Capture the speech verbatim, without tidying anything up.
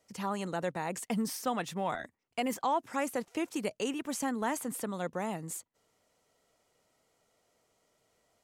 Italian leather bags, and so much more. And is all priced at fifty to eighty percent less than similar brands.